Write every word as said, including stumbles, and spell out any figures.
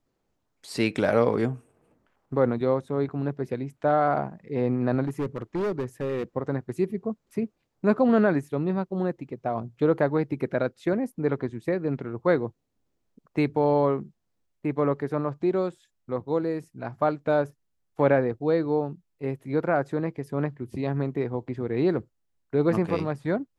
Sí, claro, obvio. Bueno, yo soy como un especialista en análisis deportivo de ese deporte en específico, ¿sí? No es como un análisis, lo mismo es como un etiquetado. Yo lo que hago es etiquetar acciones de lo que sucede dentro del juego, tipo, tipo lo que son los tiros, los goles, las faltas, fuera de juego, este, y otras acciones que son exclusivamente de hockey sobre hielo. Luego esa Ok, información